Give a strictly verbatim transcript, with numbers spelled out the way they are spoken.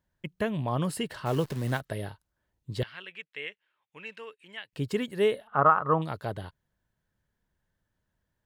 ᱢᱤᱫᱴᱟᱝ ᱢᱟᱱᱚᱥᱤᱠ ᱦᱟᱞᱚᱛ ᱢᱮᱱᱟᱜ ᱛᱟᱭᱟ ᱡᱟᱦᱟᱸ ᱞᱟᱹᱜᱤᱫ ᱛᱮ ᱩᱱᱤ ᱫᱚ ᱤᱧᱟᱹᱜ ᱠᱤᱪᱨᱤᱡ ᱨᱮᱭ ᱟᱨᱟᱜ ᱨᱚᱝ ᱟᱠᱟᱫᱟ ᱾